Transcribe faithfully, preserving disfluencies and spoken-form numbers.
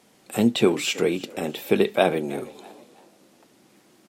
Antill Street and Phillip Avenue.